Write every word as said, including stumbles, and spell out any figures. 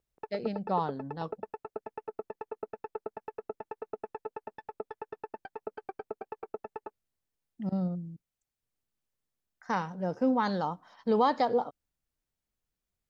เช็คอินก่อนแล้วอืมค่ะเหลือครึ่งวันเหรอหรือว่าจะ